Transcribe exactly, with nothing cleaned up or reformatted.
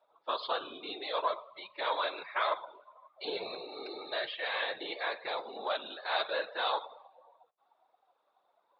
فصل لربك وانحر إن شانئك هو الأبتر.